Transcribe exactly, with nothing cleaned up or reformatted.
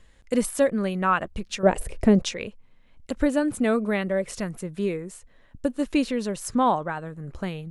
It is certainly not a picturesque country. It presents no grand or extensive views, but the features are small rather than plain.